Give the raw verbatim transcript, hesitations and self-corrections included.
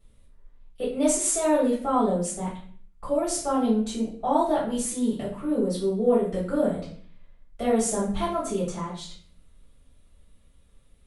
It necessarily follows that, corresponding to all that we see accrue as reward of the good, there is some penalty attached.